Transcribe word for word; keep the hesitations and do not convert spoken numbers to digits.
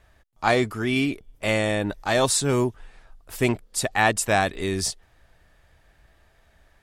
I agree, and I also think to add to that is